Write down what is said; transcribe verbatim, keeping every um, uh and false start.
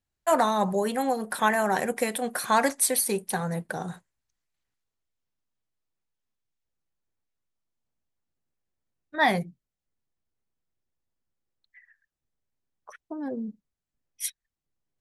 가려라, 뭐 이런 거는 가려라. 이렇게 좀 가르칠 수 있지 않을까. 네. 그러면